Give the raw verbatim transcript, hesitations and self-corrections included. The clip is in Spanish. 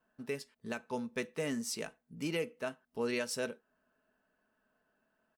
Antes, la competencia directa podría ser